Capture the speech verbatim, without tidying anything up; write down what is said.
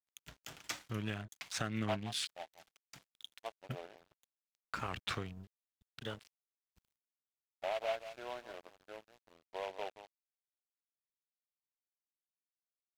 Öyle yani. Sen ne oynuyorsun? Kart oyunu. Biraz. Aa ben şey oynuyorum.